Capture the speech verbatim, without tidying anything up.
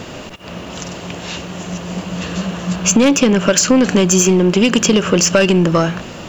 снятие на форсунок на дизельном двигателе фольксваген два